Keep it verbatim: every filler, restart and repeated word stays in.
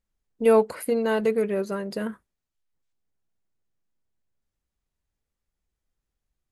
Yok, filmlerde görüyoruz anca.